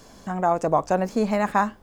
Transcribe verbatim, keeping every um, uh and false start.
ทางเราจะบอกเจ้าหน้าที่ให้นะคะ